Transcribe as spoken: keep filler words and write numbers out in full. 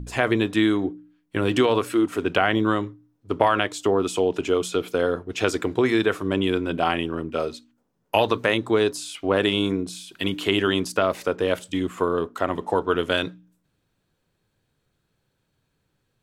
having to do, you know, they do all the food for the dining room, the bar next door, the Soul at the Joseph there, which has a completely different menu than the dining room does. All the banquets, weddings, any catering stuff that they have to do for kind of a corporate event.